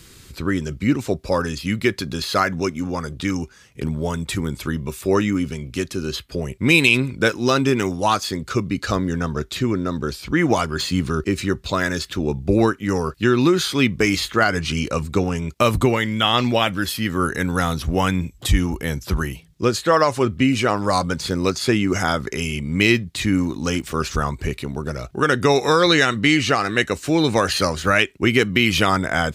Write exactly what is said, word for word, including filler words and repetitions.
three. And the beautiful part is you get to decide what you want to do in one, two, and three before you even get to this point. Meaning that London and Watson could become your number two and number three wide receiver if your plan is to abort your your loosely based strategy of going of going non-wide receiver in rounds one, two, and three. Let's start off with Bijan Robinson. Let's say you have a mid to late first round pick, and we're gonna we're gonna go early on Bijan and make a fool of ourselves, right? We get Bijan at